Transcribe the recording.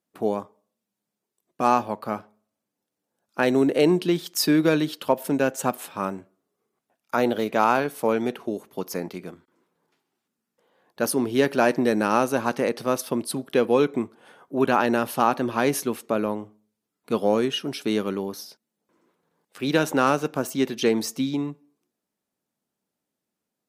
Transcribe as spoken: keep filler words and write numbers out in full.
Por, Barhocker, ein unendlich zögerlich tropfender Zapfhahn, ein Regal voll mit Hochprozentigem. Das Umhergleiten der Nase hatte etwas vom Zug der Wolken oder einer Fahrt im Heißluftballon, geräusch- und schwerelos. Friedas Nase passierte James Dean,